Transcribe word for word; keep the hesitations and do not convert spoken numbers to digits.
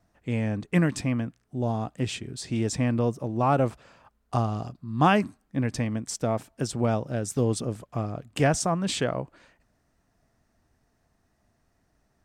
and entertainment law issues. He has handled a lot of uh, my entertainment stuff as well as those of uh, guests on the show.